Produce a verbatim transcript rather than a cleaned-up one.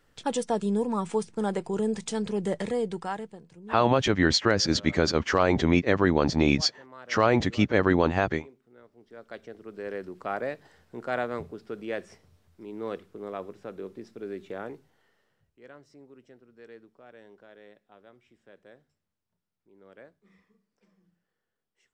Acesta din urmă a fost până de curând centru de reeducare pentru mine. How much of your stress is because of trying to meet everyone's needs, trying to keep everyone happy? Ca centru de reeducare în care aveam custodiați minori până la vârsta de optsprezece ani. Eram singurul centru de reeducare în care aveam și fete minore.